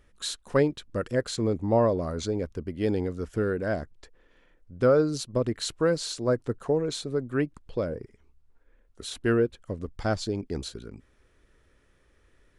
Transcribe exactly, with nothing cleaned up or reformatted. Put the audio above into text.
quaint but excellent moralizing at the beginning of the third act, does but express, like the chorus of a Greek play, the spirit of the passing incident.